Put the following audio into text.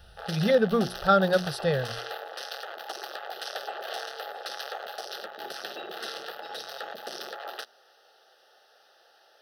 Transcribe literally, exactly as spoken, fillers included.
You could hear the boots pounding up the stairs.